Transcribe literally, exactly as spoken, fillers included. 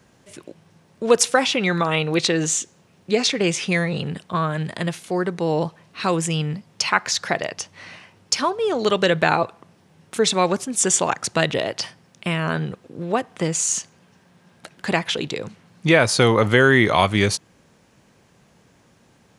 what's fresh in your mind, which is yesterday's hearing on an affordable housing tax credit. Tell me a little bit about, first of all, what's in Sisolak's budget and what this could actually do. Yeah, so a very obvious